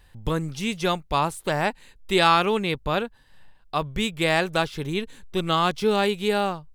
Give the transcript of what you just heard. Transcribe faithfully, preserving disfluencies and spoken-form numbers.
Bungee jump आस्तै त्यार होने पर अबीगैल दा शरीर तनाऽ च आई गेआ।